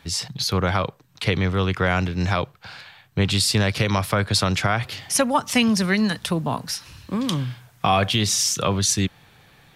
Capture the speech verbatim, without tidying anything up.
sort of help keep me really grounded and help me just, you know, keep my focus on track. So what things are in that toolbox? Mm. Oh, just obviously